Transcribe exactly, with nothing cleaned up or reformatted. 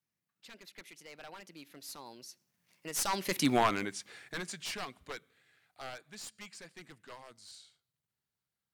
chunk of scripture today, but I want it to be from Psalms. And it's Psalm fifty-one, and it's and it's a chunk, but uh, this speaks, I think, of God's